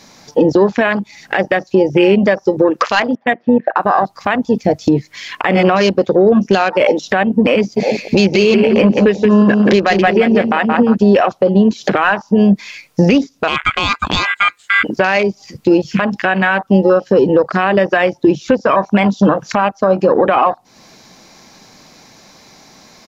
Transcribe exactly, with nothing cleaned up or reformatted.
Insofern, also dass wir sehen, dass sowohl qualitativ, aber auch quantitativ eine neue Bedrohungslage entstanden ist. Wir sehen inzwischen rivalisierende Banden, die auf Berlins Straßen sichtbar sind, sei es durch Handgranatenwürfe in Lokale, sei es durch Schüsse auf Menschen und Fahrzeuge oder auch